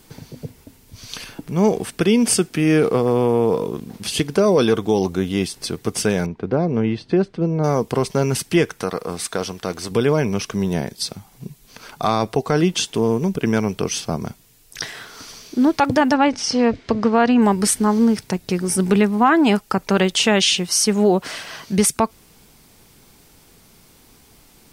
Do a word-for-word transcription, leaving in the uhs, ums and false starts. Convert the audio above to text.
Ну, в принципе, всегда у аллерголога есть пациенты, да, но, естественно, просто, наверное, спектр, скажем так, заболеваний немножко меняется. А по количеству, ну, примерно то же самое. Ну, тогда давайте поговорим об основных таких заболеваниях, которые чаще всего беспокоят